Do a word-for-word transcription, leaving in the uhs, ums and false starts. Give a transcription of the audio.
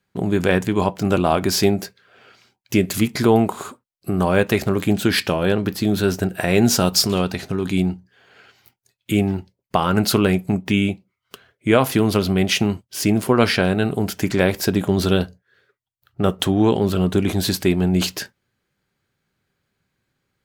und wie weit wir überhaupt in der Lage sind, die Entwicklung neuer Technologien zu steuern, beziehungsweise den Einsatz neuer Technologien in Bahnen zu lenken, die ja für uns als Menschen sinnvoll erscheinen und die gleichzeitig unsere Natur, unsere natürlichen Systeme nicht